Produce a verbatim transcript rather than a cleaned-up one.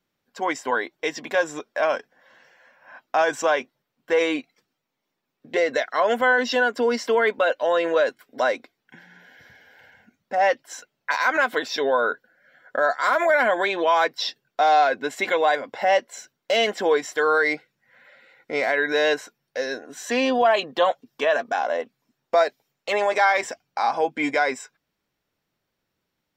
Toy Story. It's because uh, uh, it's like they did their own version of Toy Story, but only with like pets. I'm not for sure. Or I'm gonna rewatch uh, The Secret Life of Pets and Toy Story after this and see what I don't get about it. But anyway, guys, I hope you guys